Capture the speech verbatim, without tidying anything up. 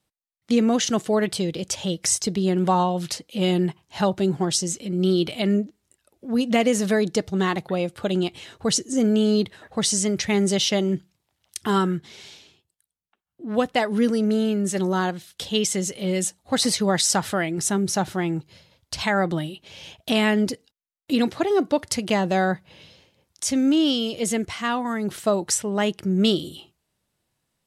the emotional fortitude it takes to be involved in helping horses in need. And we that is a very diplomatic way of putting it. Horses in need, horses in transition. Um, what that really means in a lot of cases is horses who are suffering, some suffering terribly. And, you know, putting a book together, to me, is empowering folks like me